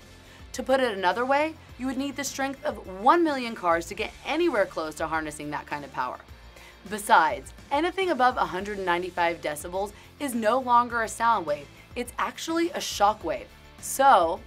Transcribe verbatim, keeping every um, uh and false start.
To put it another way, you would need the strength of one million cars to get anywhere close to harnessing that kind of power. Besides, anything above one hundred ninety-five decibels is no longer a sound wave, it's actually a shock wave. So,